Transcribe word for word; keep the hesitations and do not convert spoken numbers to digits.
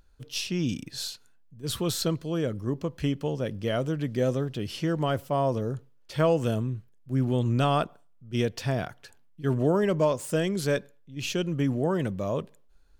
cheese. This was simply a group of people that gathered together to hear my father tell them, we will not be attacked. You're worrying about things that you shouldn't be worrying about.